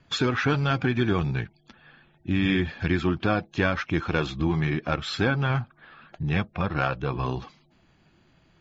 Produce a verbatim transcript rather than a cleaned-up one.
совершенно определенный, и результат тяжких раздумий Арсена не порадовал.